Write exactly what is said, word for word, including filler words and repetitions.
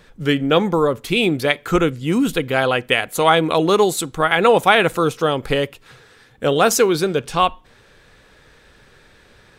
the number of teams that could have used a guy like that. So I'm a little surprised. I know if I had a first round pick, unless it was in the top